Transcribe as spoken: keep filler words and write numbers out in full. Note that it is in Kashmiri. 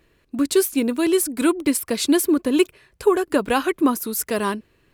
بہٕ چھس ینہٕ وٲلس گروپ ڈسکشنس متعلق تھوڑا گھبراہٹ محسوس کران۔